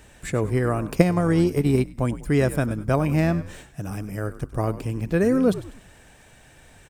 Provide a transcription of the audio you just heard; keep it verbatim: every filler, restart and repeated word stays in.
Show here on Camry eighty-eight point three F M in Bellingham, and I'm Eric the Prog King, and today we're listening